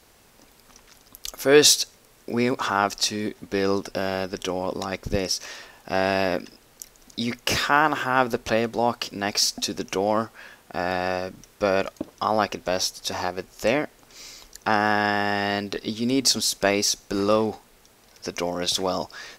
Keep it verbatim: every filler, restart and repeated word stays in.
First we have to build uh, the door like this. Uh, you can have the player block next to the door, uh, but I like it best to have it there. And you need some space below the door as well.